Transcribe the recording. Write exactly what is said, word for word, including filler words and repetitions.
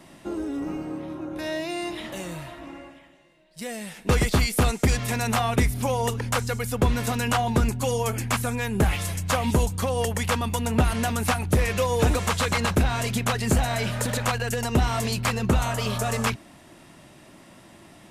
Yeah. 너의 시선 끝에는 hard explode 걷잡을 수 없는 선을 넘은 골 이성은 nice 전부 cool 위험한 본능만 남은 상태로 한것폭적이는 팔이 깊어진 사이 슬쩍 발다르는 마음이 끄는 발이 발이